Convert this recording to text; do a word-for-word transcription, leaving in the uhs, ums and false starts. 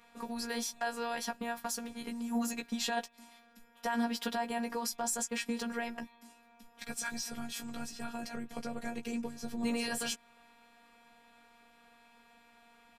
gruselig. Also ich habe mir fast so in die Hose gepischert. Dann habe ich total gerne Ghostbusters gespielt und Rayman. Ich kann sagen, ist ja noch nicht fünfunddreißig Jahre alt, Harry Potter, aber keine Gameboy ist ja fünfunddreißig. Nee, nee, das ist